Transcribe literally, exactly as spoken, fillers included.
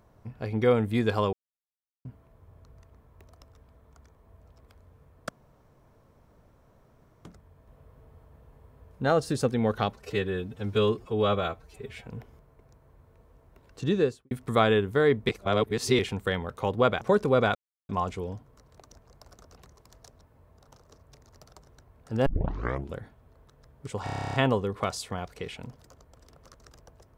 I can go and view the hello. Now let's do something more complicated and build a web application. To do this, we've provided a very big web application framework called Web App. Import the Web App module, and then handler, which will handle the requests from application.